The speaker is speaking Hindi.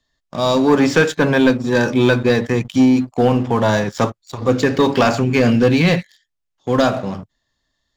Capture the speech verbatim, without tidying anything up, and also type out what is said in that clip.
अ, वो रिसर्च करने लग जा लग गए थे कि कौन फोड़ा है। सब सब बच्चे तो क्लासरूम के अंदर ही है, फोड़ा कौन।